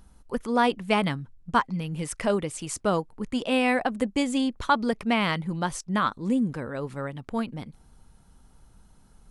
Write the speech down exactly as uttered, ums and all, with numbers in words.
with light venom, buttoning his coat as he spoke with the air of the busy public man who must not linger over an appointment.